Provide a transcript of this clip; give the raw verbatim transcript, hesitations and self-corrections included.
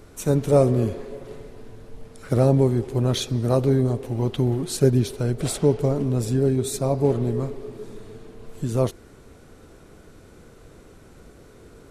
centralni hramovi po našim gradovima, pogotovo sedišta episkopa, nazivaju sabornima. I zašto?